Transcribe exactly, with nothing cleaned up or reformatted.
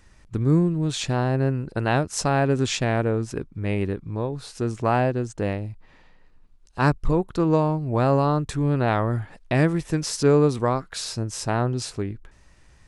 The moon was shining, and outside of the shadows it made it most as light as day. I poked along well on to an hour, everything still as rocks and sound asleep.